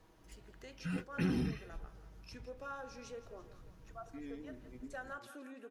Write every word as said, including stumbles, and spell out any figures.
difficulté, tu peux pas le juger là-bas. Tu peux pas juger contre. Tu vois ce que je veux dire? C'est un absolu de